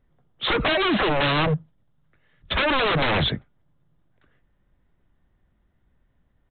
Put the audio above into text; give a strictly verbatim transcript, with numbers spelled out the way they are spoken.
It's amazing, man. Totally amazing.